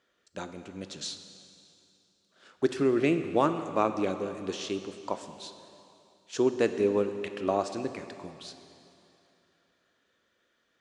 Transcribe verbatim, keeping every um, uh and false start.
dug into niches, which were arranged one above the other in the shape of coffins, showed that they were at last in the catacombs.